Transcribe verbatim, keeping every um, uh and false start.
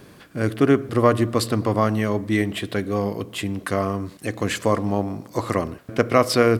który prowadzi postępowanie o objęcie tego odcinka jakąś formą ochrony. Te prace